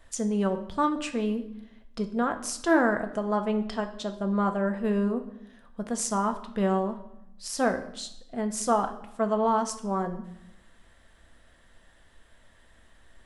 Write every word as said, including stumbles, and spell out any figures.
and the old plum tree did not stir at the loving touch of the mother who, with a soft bill, searched and sought for the lost one.